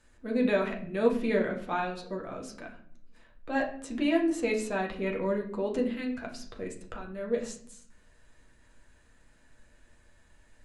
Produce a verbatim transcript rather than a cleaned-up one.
Rigaudeau had no fear of Files or Ozga, but to be on the safe side he had ordered golden handcuffs placed upon their wrists.